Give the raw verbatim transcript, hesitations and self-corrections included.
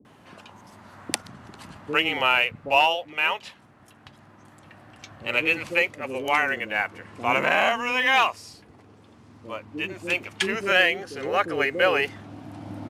bringing my ball mount, and I didn't think of the wiring adapter. Thought of everything else, but didn't think of two things, and luckily Billy